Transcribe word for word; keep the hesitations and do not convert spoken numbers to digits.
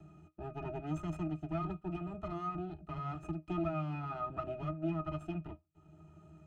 eh, de lo que piensa el sacrificado de los Pokémon para, dar, para hacer que la humanidad viva para siempre.